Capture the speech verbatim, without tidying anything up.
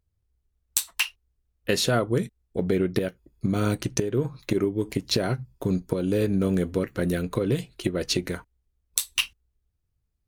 Ecawa obedo dek ma kitedo kirubo ki cak kun pole nonge bot pa nyankole ki wa ciga.